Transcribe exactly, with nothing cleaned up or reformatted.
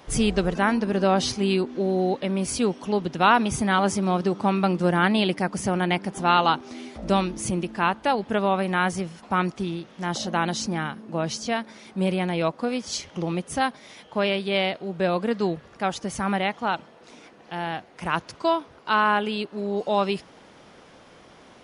Dobar dan, dobrodošli u emisiju Klub dva. Mi se nalazimo ovde u Kombank dvorani ili kako se ona nekad zvala Dom sindikata. Upravo ovaj naziv pamti naša današnja gošća Mirjana Joković, glumica, koja je u Beogradu, kao što je sama rekla, kratko, ali u ovih